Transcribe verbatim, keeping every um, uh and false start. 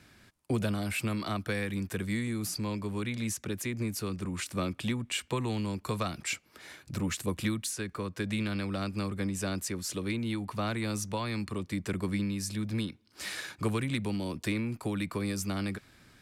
V današnjem A P R intervjuju smo govorili s predsednico društva Ključ Polono Kovač. Društvo Ključ se kot edina nevladna organizacija v Sloveniji ukvarja z bojem proti trgovini z ljudmi. Govorili bomo o tem, koliko je znanega